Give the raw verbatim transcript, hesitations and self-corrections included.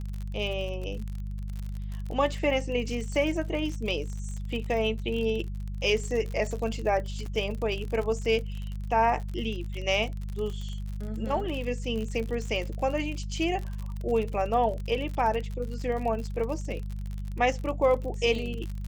É, uma diferença ali de seis a três meses. Fica entre esse, essa quantidade de tempo aí para você estar livre, né? Dos, uhum. Não livre assim cem por cento. Quando a gente tira o Implanon, ele para de produzir hormônios para você. Mas para o corpo, Sim. ele